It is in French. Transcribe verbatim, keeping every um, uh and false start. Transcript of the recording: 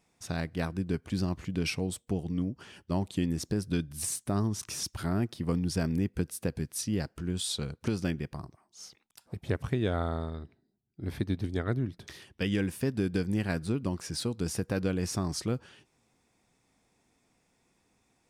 à garder de plus en plus de choses pour nous. Donc, il y a une espèce de distance qui se prend, qui va nous amener petit à petit à plus, plus d'indépendance. Et puis après, il y a le fait de devenir adulte. Bien, il y a le fait de devenir adulte. Donc, c'est sûr, de cette adolescence-là,